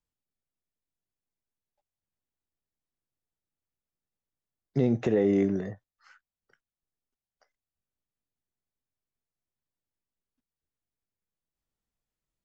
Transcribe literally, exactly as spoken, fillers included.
Increíble.